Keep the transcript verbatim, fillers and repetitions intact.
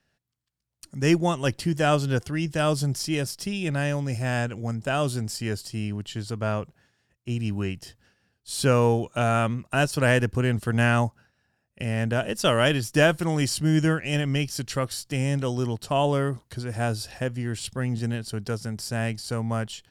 They want like two thousand to three thousand C S T, and I only had one thousand C S T, which is about eighty weight. So um, that's what I had to put in for now. And uh, it's all right. It's definitely smoother, and it makes the truck stand a little taller because it has heavier springs in it, so it doesn't sag so much.